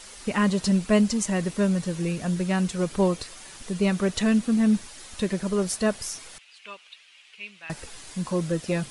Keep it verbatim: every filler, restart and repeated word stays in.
The adjutant bent his head affirmatively and began to report that the Emperor turned from him, took a couple of steps, stopped, came back, and called Berthier.